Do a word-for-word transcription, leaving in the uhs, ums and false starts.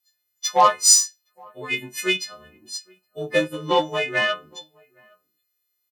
twice, or even three times, or go the long way round.